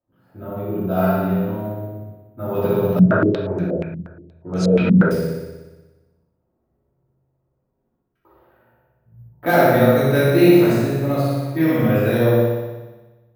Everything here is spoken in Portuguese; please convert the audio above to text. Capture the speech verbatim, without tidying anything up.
não me grudar ali, eu não, não vou ter vontade de conversar. Cara, pior que até tem, faz tempo que eu não assisto filme, mas daí eu